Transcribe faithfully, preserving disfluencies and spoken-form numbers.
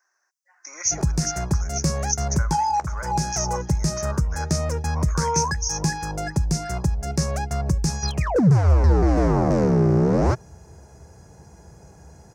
The issue with this conclusion is determining the correctness of the inter-level operations.